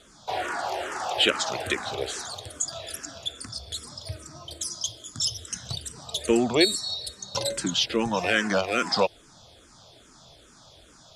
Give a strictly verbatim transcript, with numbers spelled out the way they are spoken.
Just ridiculous. Baldwin, too strong on Hangar, that drop.